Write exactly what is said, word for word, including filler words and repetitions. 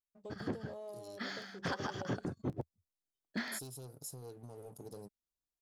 Un poquito, no, no te escuché, repite ahí. Sí, se, se demoró un poquito.